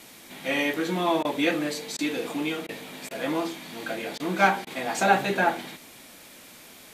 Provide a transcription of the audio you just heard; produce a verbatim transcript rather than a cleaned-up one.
Eh, el próximo viernes siete de junio estaremos, nunca digas nunca, en la Sala Z.